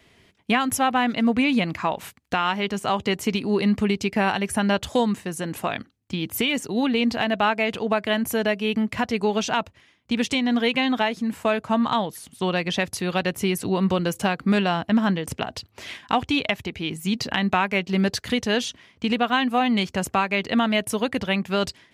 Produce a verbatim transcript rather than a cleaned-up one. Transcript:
Ja, und zwar beim Immobilienkauf. Da hält es auch der C D U-Innenpolitiker Alexander Trom für sinnvoll. Die C S U lehnt eine Bargeldobergrenze dagegen kategorisch ab. Die bestehenden Regeln reichen vollkommen aus, so der Geschäftsführer der C S U im Bundestag Müller im Handelsblatt. Auch die F D P sieht ein Bargeldlimit kritisch. Die Liberalen wollen nicht, dass Bargeld immer mehr zurückgedrängt wird.